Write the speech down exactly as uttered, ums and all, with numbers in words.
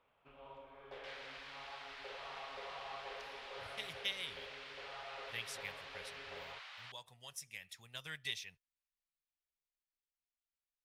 Hey, hey! Thanks again for pressing play, and welcome once again to another edition